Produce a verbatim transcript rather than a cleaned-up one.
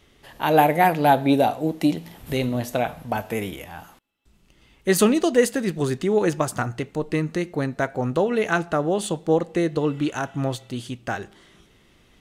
alargar la vida útil de nuestra batería. El sonido de este dispositivo es bastante potente, cuenta con doble altavoz, soporte Dolby Atmos digital.